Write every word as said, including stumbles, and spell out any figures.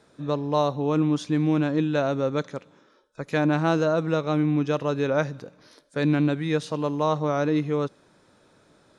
أبى الله والمسلمون إلا أبا بكر، فكان هذا أبلغ من مجرد العهد، فإن النبي صلى الله عليه وسلم